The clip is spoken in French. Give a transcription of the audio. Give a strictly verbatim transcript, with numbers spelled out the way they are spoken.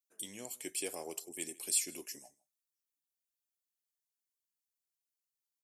ignore que Pierre a retrouvé les précieux documents.